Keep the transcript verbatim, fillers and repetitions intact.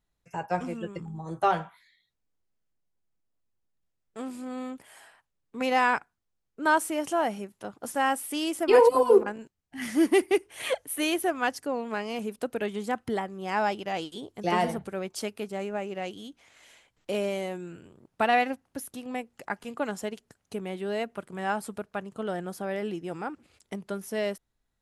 Tatuajes, yo tengo un Ujú, montón. ujú. Mira, no, sí es lo de Egipto. O sea, sí hice match con un ¡Yujú! man. Sí hice match con un man en Egipto, pero yo ya planeaba ir ahí. Entonces Claro, aproveché que ya iba a ir ahí em, para ver pues quién me, a quién conocer y que me ayude, porque me daba súper pánico lo de no saber el idioma. Entonces.